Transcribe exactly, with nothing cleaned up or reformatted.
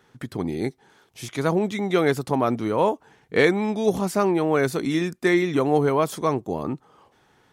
해피토닉, 주식회사 홍진경에서 더 만두요, 엔구 화상영어에서 일 대일 영어회화 수강권,